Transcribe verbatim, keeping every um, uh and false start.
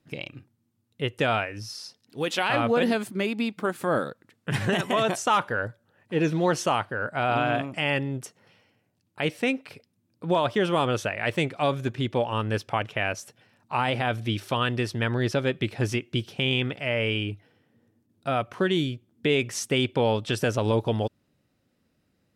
game. It does. Which I uh, would but, have maybe preferred. Well, it's soccer. It is more soccer. Uh, mm. And I think, well, here's what I'm going to say. I think of the people on this podcast, I have the fondest memories of it because it became a, a pretty big staple just as a local multi-